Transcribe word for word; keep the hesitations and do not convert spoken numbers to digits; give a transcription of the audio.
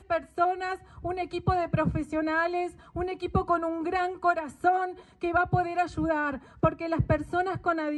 personas, un equipo de profesionales, un equipo con un gran corazón que va a poder ayudar, porque las personas con adicción